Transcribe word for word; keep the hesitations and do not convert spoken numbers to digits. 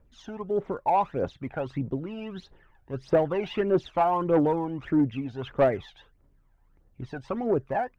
suitable for office because he believes that salvation is found alone through Jesus Christ. He said someone with that